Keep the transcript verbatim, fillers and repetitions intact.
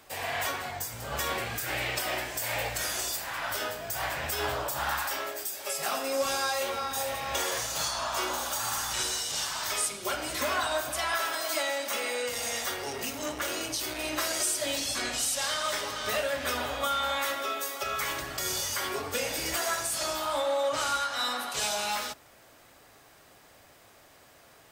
Tell me why. See, when we come down, yeah, yeah, we will be dreaming safe and sound. Better know why. Well, baby, that's all I've got.